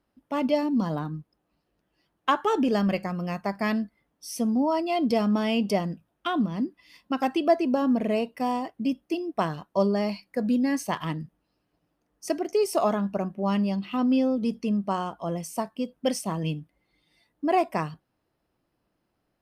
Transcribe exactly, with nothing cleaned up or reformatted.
pada malam. Apabila mereka mengatakan semuanya damai dan aman, maka tiba-tiba mereka ditimpa oleh kebinasaan. Seperti seorang perempuan yang hamil ditimpa oleh sakit bersalin. Mereka